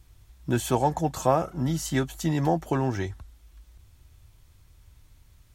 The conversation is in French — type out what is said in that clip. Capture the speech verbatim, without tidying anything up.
ne se rencontra ni si obstinément prolongé.